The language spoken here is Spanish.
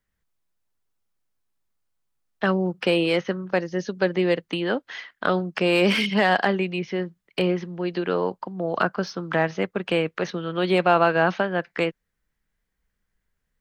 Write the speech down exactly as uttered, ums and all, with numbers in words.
Ah, ok, ese me parece súper divertido, aunque a- al inicio es, es muy duro como acostumbrarse porque pues uno no llevaba gafas, a que